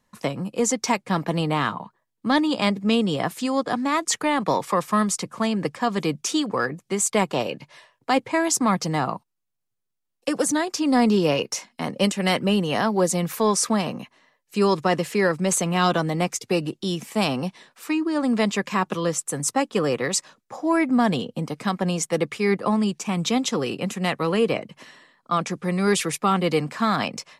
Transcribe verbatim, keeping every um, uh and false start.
Thing is a tech company now. Money and mania fueled a mad scramble for firms to claim the coveted T-word this decade. By Paris Martineau. It was nineteen ninety-eight, and internet mania was in full swing. Fueled by the fear of missing out on the next big E-thing, freewheeling venture capitalists and speculators poured money into companies that appeared only tangentially internet-related. Entrepreneurs responded in kind,